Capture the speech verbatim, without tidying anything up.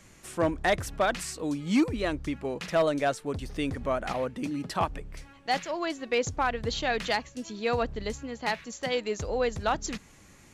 from expats or you young people telling us what you think about our daily topic. That's always the best part of the show, Jackson, to hear what the listeners have to say. There's always lots of